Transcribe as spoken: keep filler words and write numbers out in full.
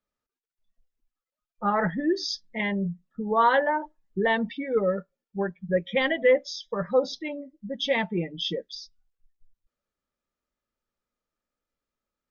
Aarhus and Kuala Lumpur were the candidates for hosting the championships.